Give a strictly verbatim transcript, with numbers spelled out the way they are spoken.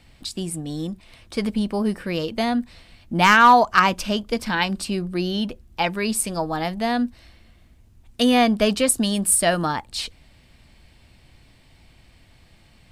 these mean to the people who create them. Now I take the time to read every single one of them, and they just mean so much.